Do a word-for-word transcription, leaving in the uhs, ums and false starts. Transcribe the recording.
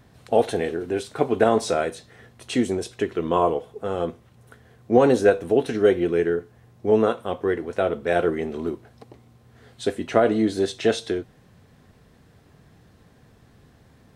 alternator, there's a couple of downsides to choosing this particular model. Um, one is that the voltage regulator will not operate without a battery in the loop. So if you try to use this just to